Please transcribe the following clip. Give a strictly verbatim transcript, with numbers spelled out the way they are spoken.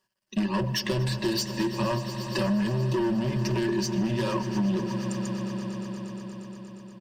Die Hauptstadt des Departamento Mitre ist Villa Julio.